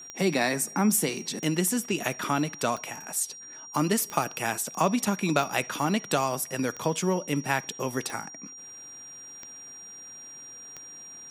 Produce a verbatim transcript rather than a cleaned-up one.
Hey guys, I'm Sage, and this is the Iconic Dollcast. On this podcast, I'll be talking about iconic dolls and their cultural impact over time.